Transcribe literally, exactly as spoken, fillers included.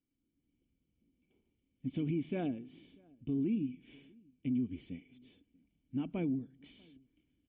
And so he says, believe and you'll be saved. Not by works,